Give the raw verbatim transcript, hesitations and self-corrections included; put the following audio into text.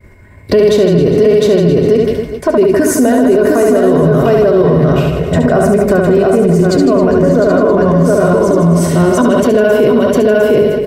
Reçel yedik, reçel yedik. Tabii kısmen ve faydalı onlar, faydalı onlar. Çok az miktarda yediğimiz için normalde zararı olmaması lazım. Ama telafi, ama telafi